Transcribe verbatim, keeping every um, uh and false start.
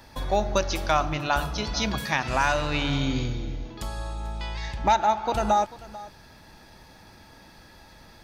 cô bật chỉ có mình lắng chỉ chỉ một khả lời bắt óc cô đã đọc